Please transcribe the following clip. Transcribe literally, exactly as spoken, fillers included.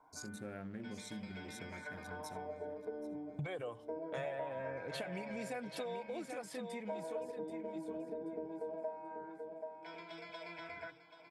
Nel senso è a me impossibile questa macchina senza audio. Vero? Eh, cioè mi, mi sento, cioè, mi, mi oltre sento, a sentirmi solo, sentirmi solo, sentirmi solo.